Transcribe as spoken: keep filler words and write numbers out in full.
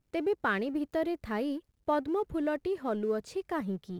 ତେବେ ପାଣି ଭିତରେ ଥାଇ ପଦ୍ମଫୁଲଟି ହଲୁଅଛି କାହିଁକି?